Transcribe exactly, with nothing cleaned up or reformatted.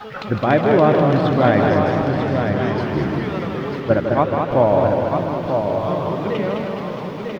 The Bible often describes but a prophet Paul